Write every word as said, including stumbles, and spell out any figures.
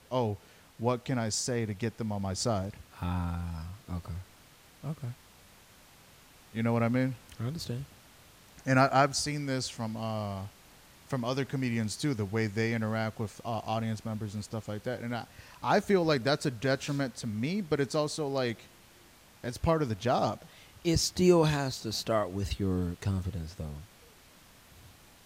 oh, what can I say to get them on my side? Ah, okay. Okay. You know what I mean? I understand. And I, I've seen this from uh, from other comedians, too, the way they interact with uh, audience members and stuff like that. And I, I feel like that's a detriment to me, but it's also like it's part of the job. It still has to start with your confidence, though.